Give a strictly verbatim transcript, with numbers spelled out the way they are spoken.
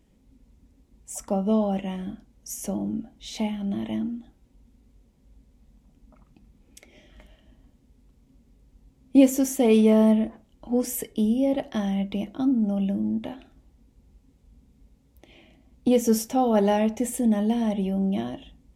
ska vara som tjänaren. Jesus säger, hos er är det annorlunda. Jesus talar till sina lärjungar